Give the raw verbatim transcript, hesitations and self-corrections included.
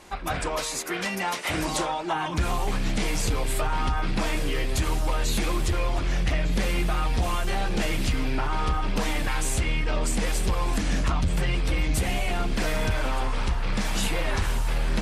My door, she's screaming out, and all I know is you're fine when you do what you do. And babe, I wanna make you mine. When I see those hips move, I'm thinking, damn girl, yeah.